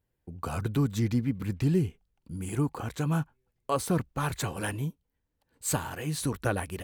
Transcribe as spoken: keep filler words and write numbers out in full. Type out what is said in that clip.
घट्दो जिडिपी वृद्धिले मेरो खर्चमा असर पार्छ होला नि? साह्रै सुर्ता लागिरहेछ।